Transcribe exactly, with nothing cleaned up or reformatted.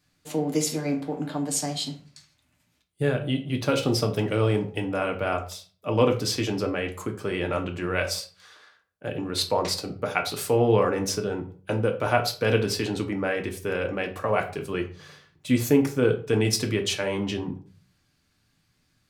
for this very important conversation. Yeah, you, you touched on something early in, in that about a lot of decisions are made quickly and under duress uh, in response to perhaps a fall or an incident, and that perhaps better decisions will be made if they're made proactively. Do you think that there needs to be a change in